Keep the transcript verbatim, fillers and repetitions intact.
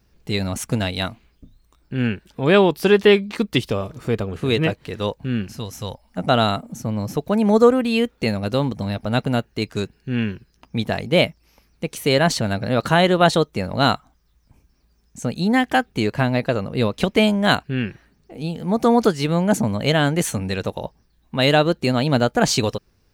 っていうのは少ないやん。うん、親を連れていくって人は増えたかもしれないね。増えたけど、うん、そうそうだからそのそこに戻る理由っていうのがどんどんやっぱなくなっていくみたいで、で帰省ラッシュがなくなる、要は帰る場所っていうのがその田舎っていう考え方の要は拠点がもともと自分がその選んで住んでるとこ、まあ、選ぶっていうのは今だったら仕事